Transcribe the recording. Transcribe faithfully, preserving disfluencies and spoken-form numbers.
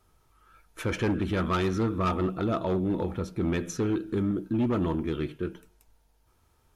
Verständlicherweise waren alle Augen auf das Gemetzel im Libanon gerichtet.